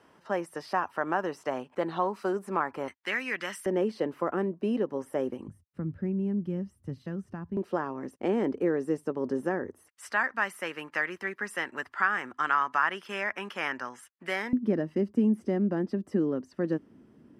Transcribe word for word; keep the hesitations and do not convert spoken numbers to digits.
place to shop for Mother's Day than Whole Foods Market. They're your destination for unbeatable savings. From premium gifts to show-stopping flowers and irresistible desserts. Start by saving thirty-three percent with Prime on all body care and candles. Then get a fifteen-stem bunch of tulips for just